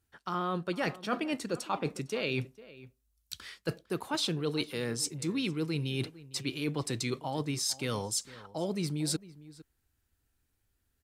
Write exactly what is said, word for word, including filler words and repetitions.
Um, but yeah, jumping into the topic today, The, the question really is, do we really need to be able to do all these skills, all these music